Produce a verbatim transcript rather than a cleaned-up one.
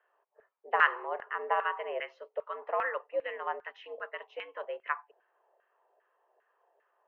Dunmore andava a tenere sotto controllo più del novantacinque per cento dei traffici